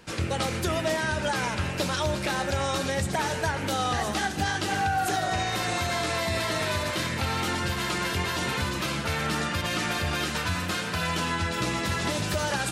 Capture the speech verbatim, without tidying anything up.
Cuando tú me hablas, toma un cabrón, me estás dando. ¿Me estás dando? Sí. Mi corazón